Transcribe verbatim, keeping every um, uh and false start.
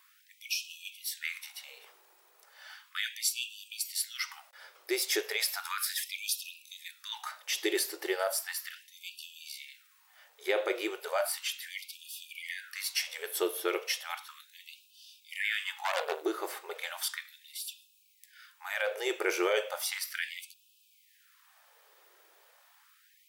и больше не видеть своих детей. Мое пояснение месте службы. тысяча триста двадцать второй стрелковый полк, четыреста тринадцатой стрелковой дивизии. Я погиб двадцать четвёртого февраля тысяча девятьсот сорок четвёртого года в районе города Быхов Могилевской области. Мои родные проживают по всей стране.